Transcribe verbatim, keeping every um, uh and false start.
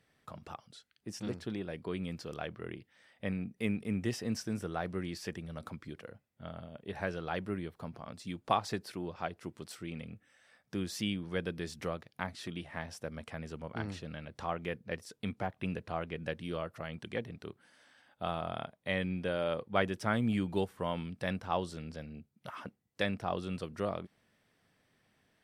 compounds. It's mm. literally like going into a library. And in, in this instance, the library is sitting on a computer. Uh, it has a library of compounds. You pass it through high throughput screening to see whether this drug actually has the mechanism of action mm. and a target that's impacting the target that you are trying to get into. Uh, and uh, by the time you go from ten thousands and ten thousands of drugs,